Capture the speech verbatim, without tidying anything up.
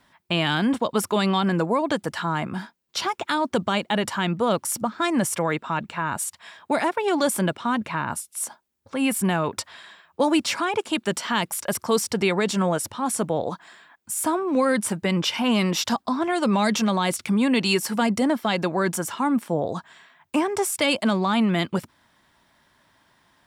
and what was going on in the world at the time, check out the Bite at a Time Books Behind the Story podcast, wherever you listen to podcasts. Please note, while we try to keep the text as close to the original as possible, some words have been changed to honor the marginalized communities who've identified the words as harmful, and to stay in alignment with